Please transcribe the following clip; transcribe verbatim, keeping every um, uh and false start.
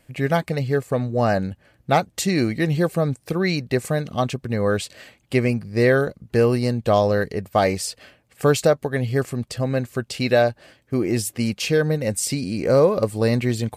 You're not going to hear from one, not two. You're going to hear from three different entrepreneurs giving their billion dollar advice. First up, we're going to hear from Tillman Fertitta, who is the chairman and C E O of Landry's Incorporated.